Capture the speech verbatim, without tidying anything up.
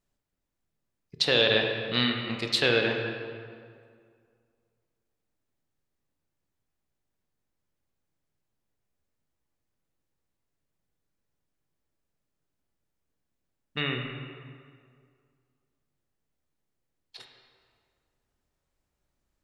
Qué chévere. Mm, qué chévere. Mm,